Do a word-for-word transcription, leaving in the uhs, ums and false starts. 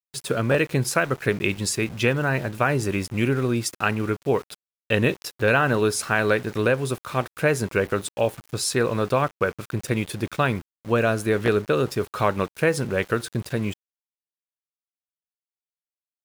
to American cybercrime agency Gemini Advisory's newly released annual report. In it, their analysts highlight that the levels of card-present records offered for sale on the dark web have continued to decline, whereas the availability of card-not-present records continues